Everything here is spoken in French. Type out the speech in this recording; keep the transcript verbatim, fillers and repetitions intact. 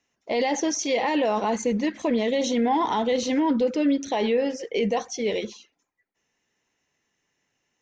Elle associait alors à ses deux premiers régiments un régiment d'automitrailleuses et d'artillerie.